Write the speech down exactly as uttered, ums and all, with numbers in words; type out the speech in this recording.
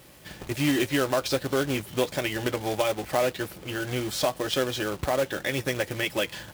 If you if you're Mark Zuckerberg and you've built kind of your minimal viable product, your your new software service or your product or anything that can make like